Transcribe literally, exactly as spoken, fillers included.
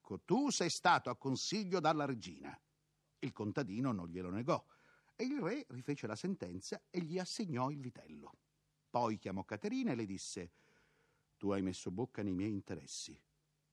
tu sei stato a consiglio dalla regina. Il contadino non glielo negò e il re rifece la sentenza e gli assegnò il vitello. Poi chiamò Caterina e le disse: tu hai messo bocca nei miei interessi.